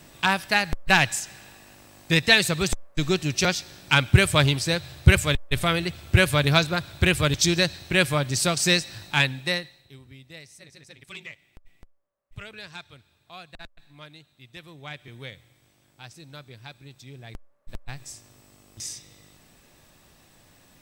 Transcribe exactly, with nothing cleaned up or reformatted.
After that, the time he's supposed to go to church and pray for himself, pray for the family, pray for the husband, pray for the children, pray for the success, and then it will be there. Problem happened. All that money, the devil wipe away. Has it not been happening to you like that?